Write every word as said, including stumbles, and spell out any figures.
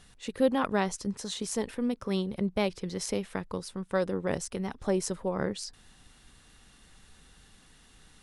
She could not rest until she sent for McLean and begged him to save Freckles from further risk in that place of horrors.